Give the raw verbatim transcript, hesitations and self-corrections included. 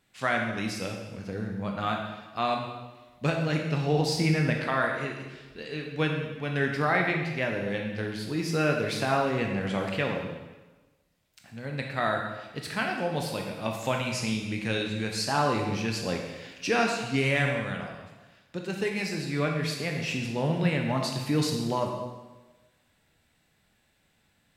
friend Lisa with her and whatnot. Um, but like the whole scene in the car, it, it, when when they're driving together and there's Lisa, there's Sally, and there's our killer, and they're in the car, it's kind of almost like a, a funny scene because you have Sally who's just like just yammering off. But the thing is, is you understand that she's lonely and wants to feel some love.